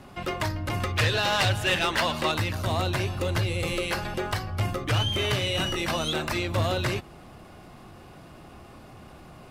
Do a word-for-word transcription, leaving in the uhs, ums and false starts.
دل از غم خالی خالی کنی بیا که دیواله دیوالی